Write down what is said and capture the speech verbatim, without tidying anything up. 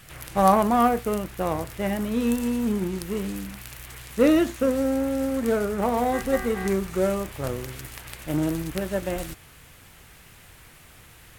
are Michael soft and easy. This soldier horse with his good girl clothes and into the bed.